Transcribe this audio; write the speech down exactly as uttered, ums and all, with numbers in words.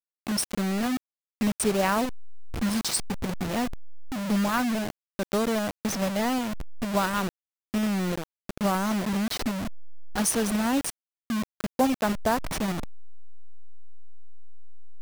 инструмент, материал, физический предмет, бумага, которая позволяет вам, миру, вам лично осознать, в каком контакте